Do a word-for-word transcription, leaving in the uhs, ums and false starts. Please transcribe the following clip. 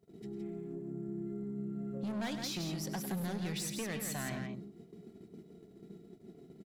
You might choose a familiar spirit sign.